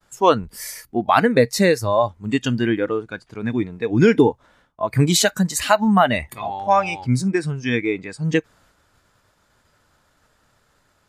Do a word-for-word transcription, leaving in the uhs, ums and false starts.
수원 뭐 많은 매체에서 문제점들을 여러 가지 드러내고 있는데 오늘도 어, 경기 시작한 지 사 분 만에 어. 포항의 김승대 선수에게 이제 선제